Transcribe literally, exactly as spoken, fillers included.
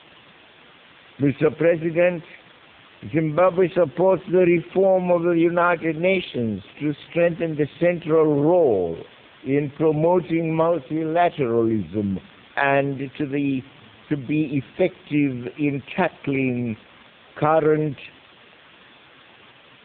Mister President, Zimbabwe supports the reform of the United Nations to strengthen the central role in promoting multilateralism and to, the, to be effective in tackling current